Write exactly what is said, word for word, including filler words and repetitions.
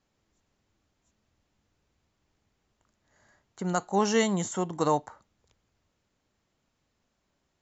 темнокожие несут гроб